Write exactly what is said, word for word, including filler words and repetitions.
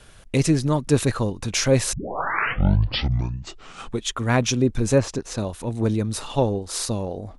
It is not difficult to trace the sentiment which gradually possessed itself of William's whole soul.